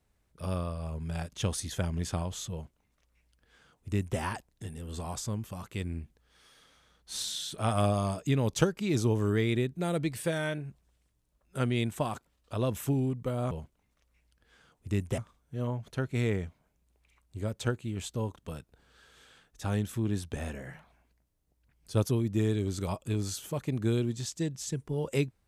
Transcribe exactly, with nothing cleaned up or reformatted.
um, at Chelsea's family's house. So we did that, and it was awesome. Fucking, uh, you know, turkey is overrated. Not a big fan. I mean, fuck, I love food, bro. So we did that. You know, turkey, hey, you got turkey, you're stoked, but Italian food is better. So that's what we did. It was it was fucking good. We just did simple egg